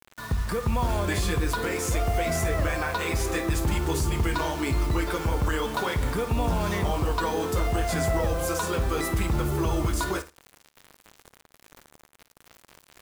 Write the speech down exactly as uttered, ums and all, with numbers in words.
Good morning. This shit is basic, face it, man, I aced it. There's people sleeping on me, wake them up real quick. Good morning. On the road to riches, robes and slippers, peep the flow with Swiss.